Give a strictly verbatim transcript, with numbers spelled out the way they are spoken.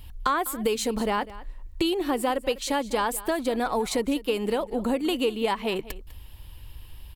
आज देशभरात तीन हजार पेक्षा जास्त जनऔषधी केंद्र उघडली गेली आहेत.